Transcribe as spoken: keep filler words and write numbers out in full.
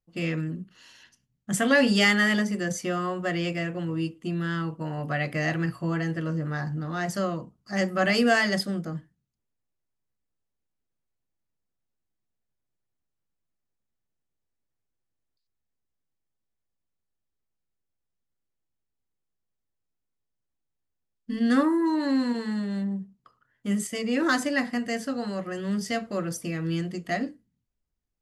Que mm, hacer la villana de la situación para ella quedar como víctima o como para quedar mejor ante los demás, ¿no? A eso, a- por ahí va el asunto. No, ¿en serio? ¿Hace la gente eso como renuncia por hostigamiento y tal?